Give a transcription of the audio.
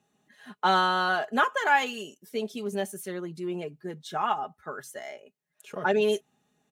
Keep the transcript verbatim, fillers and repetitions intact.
Uh, not that I think he was necessarily doing a good job per se. Sure. I mean,